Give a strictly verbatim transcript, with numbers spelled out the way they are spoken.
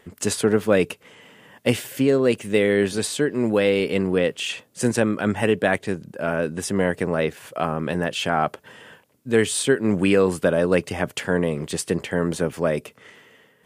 Just sort of like, I feel like there's a certain way in which, since I'm I'm headed back to uh, This American Life um, and that shop, there's certain wheels that I like to have turning just in terms of like